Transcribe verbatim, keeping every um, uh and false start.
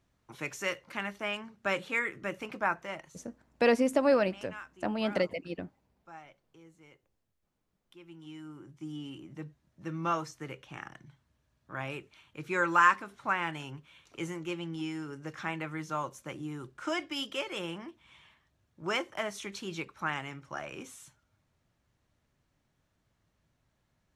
fix it kind of thing. But here, but think about this. Eso. Pero sí está muy bonito, está muy entretenido. But is it giving you the the the most that it can, right? If your lack of planning isn't giving you the kind of results that you could be getting with a strategic plan in place,